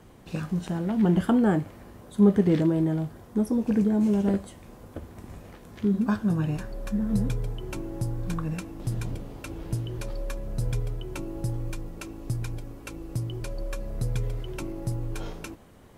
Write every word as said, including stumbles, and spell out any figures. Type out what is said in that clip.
incha allah man de xam naa ne su ma tëddee damay nelaw na sama kuddu jàmm la ràcc. baax na Maria. mën nga dem.